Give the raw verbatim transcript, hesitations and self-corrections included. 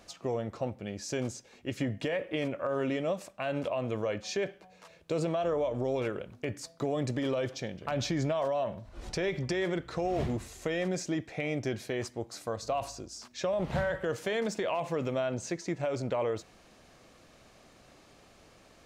growing company, since if you get in early enough and on the right ship, doesn't matter what role you're in, it's going to be life-changing. And she's not wrong. Take David Coe, who famously painted Facebook's first offices. Sean Parker famously offered the man sixty thousand dollars